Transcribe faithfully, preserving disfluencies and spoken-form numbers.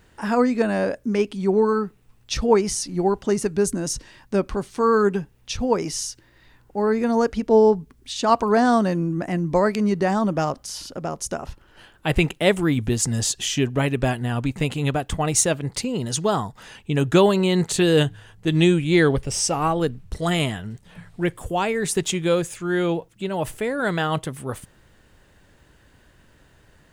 How are you going to make your choice, your place of business, the preferred choice? Or are you going to let people shop around and, and bargain you down about about stuff? I think every business should right about now be thinking about twenty seventeen as well. You know, going into the new year with a solid plan requires that you go through, you know, a fair amount of ref-